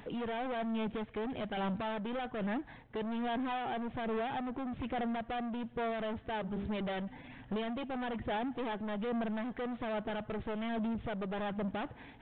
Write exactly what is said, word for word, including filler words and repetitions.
irawan ngeceskeun eta lampah dilakonan keningan hal anu sarua anu kungsi karendapan di Polrestabes Medan. Lianti pemeriksaan pihak nage merenahkeun sawatara personel di sababaraha tempat